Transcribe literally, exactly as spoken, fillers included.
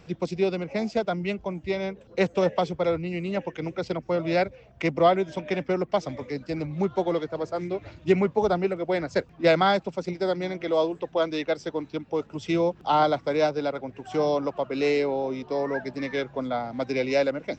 dispositivos de emergencia también contienen estos espacios para los niños y niñas, porque nunca se nos puede olvidar que probablemente son quienes peor los pasan, porque entienden muy poco lo que está pasando y es muy poco también lo que pueden hacer. Y además esto facilita también en que los adultos puedan dedicarse con tiempo exclusivo a las tareas de la reconstrucción, los papeleos y todo lo que tiene que ver con la materialidad de la emergencia.